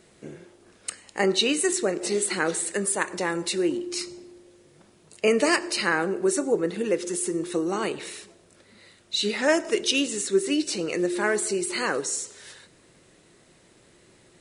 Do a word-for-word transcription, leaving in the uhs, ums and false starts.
And Jesus went to his house and sat down to eat. In that town was a woman who lived a sinful life. She heard that Jesus was eating in the Pharisee's house.